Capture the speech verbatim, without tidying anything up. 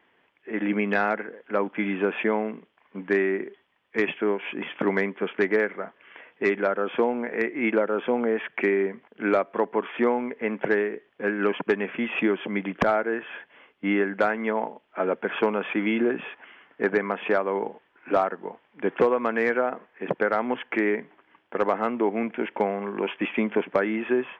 eliminar la utilización de estos instrumentos de guerra. Y la razón, y la razón es que la proporción entre los beneficios militares y el daño a las personas civiles es demasiado largo. De toda manera, esperamos que trabajando juntos con los distintos países